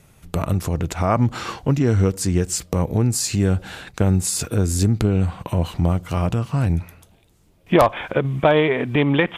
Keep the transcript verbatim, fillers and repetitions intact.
beantwortet haben. Und ihr hört sie jetzt bei uns hier ganz äh, simpel auch mal gerade rein. Ja, bei dem letzten